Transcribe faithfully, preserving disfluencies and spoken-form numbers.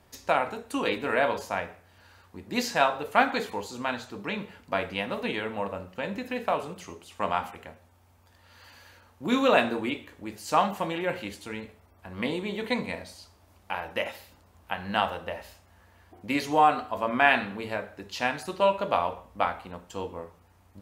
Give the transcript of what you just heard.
started to aid the rebel side. With this help, the Francoist forces managed to bring, by the end of the year, more than twenty-three thousand troops from Africa. We will end the week with some familiar history, and maybe you can guess, a death, another death. This one of a man we had the chance to talk about back in October.